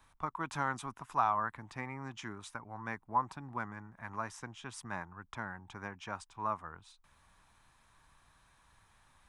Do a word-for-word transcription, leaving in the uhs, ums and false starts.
Puck returns with the flower containing the juice that will make wanton women and licentious men return to their just lovers.